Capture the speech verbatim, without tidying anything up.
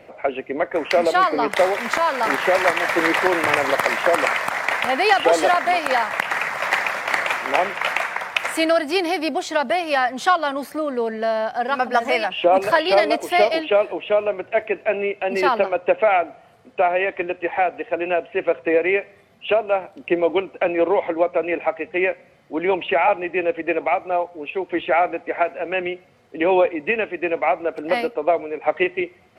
حاجه كي مكه، وان شاء الله ممكن يتطور، ان شاء الله ان شاء الله ممكن يكون معنا اللقب ان شاء الله. هذه بشرى باهيه. نعم سي نور الدين، هذه بشرى باهيه، ان شاء الله نوصلوا له الرقم هذا وتخلينا نتفائل. وان شاء الله متاكد اني اني تم التفاعل نتاع هياكل الاتحاد اللي خليناها بصفه اختياريه، ان شاء الله كما قلت اني الروح الوطنيه الحقيقيه، واليوم شعار يدينا في دين بعضنا، ونشوف في شعار الاتحاد امامي اللي هو يدينا في دين بعضنا في المد التضامني الحقيقي.